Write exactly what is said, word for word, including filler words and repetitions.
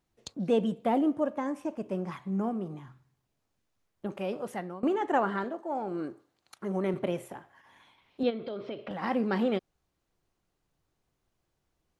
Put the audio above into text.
De vital importancia que tengas nómina, ¿ok? O sea, nómina trabajando con, en una empresa. Y entonces, claro, imagínense.